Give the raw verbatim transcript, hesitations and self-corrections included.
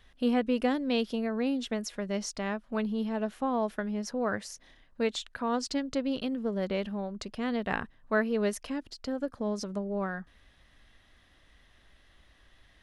He had begun making arrangements for this step when he had a fall from his horse, which caused him to be invalided home to Canada, where he was kept till the close of the war.